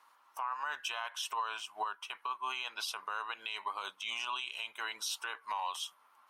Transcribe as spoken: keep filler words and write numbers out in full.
Farmer Jack's stores were typically in the suburban neighborhoods, usually anchoring strip malls.